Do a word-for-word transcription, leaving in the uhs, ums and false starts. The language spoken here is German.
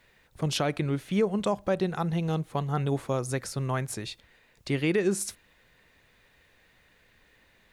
von Schalke null vier und auch bei den Anhängern von Hannover sechsundneunzig. Die Rede ist